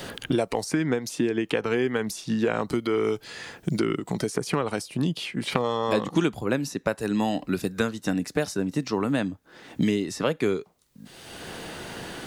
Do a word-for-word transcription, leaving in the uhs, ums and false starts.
la pensée, même si elle est cadrée, même s'il y a un peu de, de contestation, elle reste unique. Enfin... Bah, du coup, le problème, c'est pas tellement le fait d'inviter un expert, c'est d'inviter toujours le même. Mais c'est vrai que